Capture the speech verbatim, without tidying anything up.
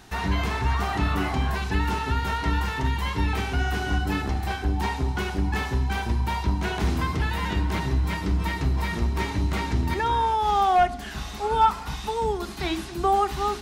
Lord, what fools these mortals